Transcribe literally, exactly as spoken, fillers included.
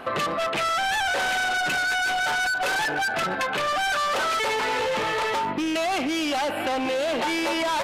नेहिया सनेहिया